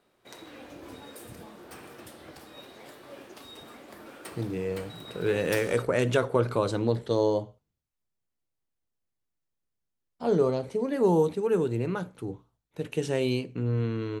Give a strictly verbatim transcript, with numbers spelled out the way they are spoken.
Quindi è, è- è già qualcosa, è molto... Allora, ti volevo, ti volevo dire, ma tu, perché sei... mm,